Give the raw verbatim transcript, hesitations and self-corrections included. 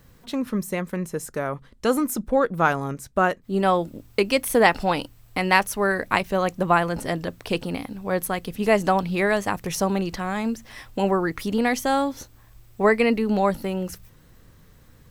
Watching from San Francisco doesn't support violence, but... You know, it gets to that point, and that's where I feel like the violence ended up kicking in, where it's like, if you guys don't hear us after so many times, when we're repeating ourselves, we're going to do more things.